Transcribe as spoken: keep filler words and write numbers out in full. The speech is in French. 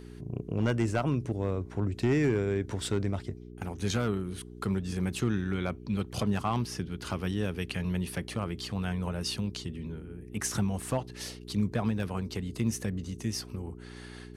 on a des armes pour pour lutter euh, et pour se démarquer. Alors déjà, euh, comme le disait Mathieu, le, la, notre première arme, c'est de travailler avec une manufacture avec qui on a une relation qui est d'une extrêmement forte, qui nous permet d'avoir une qualité, une stabilité sur nos